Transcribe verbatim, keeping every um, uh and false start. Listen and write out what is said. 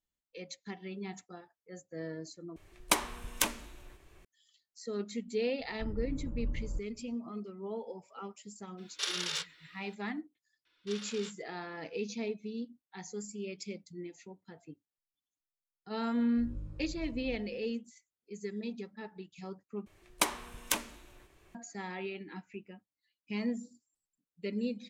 at Parenyatwa as the Sono. So today I'm going to be presenting on the role of ultrasound in H I V A N, which is uh, H I V-associated nephropathy. Um, H I V and AIDS is a major public health problem in Sub-Saharan Africa. Hence, the need